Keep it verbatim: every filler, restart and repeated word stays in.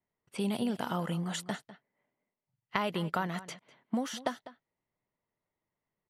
siinä ilta-auringosta. Äidin kanat, musta